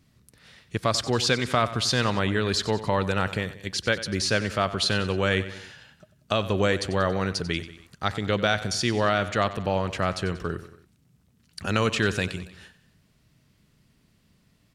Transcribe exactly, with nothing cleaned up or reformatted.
If I score seventy-five percent on my yearly scorecard, then I can expect to be seventy-five percent of the way of the way to where I want it to be. I can go back and see where I have dropped the ball and try to improve. I know what you're thinking.